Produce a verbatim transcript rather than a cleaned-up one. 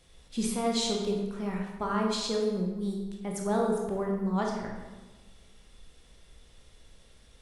She says she'll give Clara five shilling a week as well as board and lodge her.